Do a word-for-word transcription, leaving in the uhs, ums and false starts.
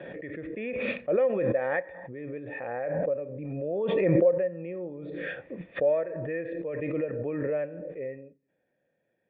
fifty fifty. Along with that, we will have one of the most important news for this particular bull run in